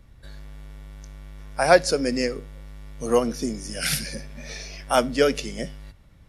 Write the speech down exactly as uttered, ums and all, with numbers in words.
I heard so many wrong things here. I'm joking, eh?